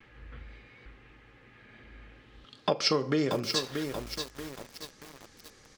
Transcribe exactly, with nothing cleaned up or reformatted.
Absorberend. Absorberend. Absorberend.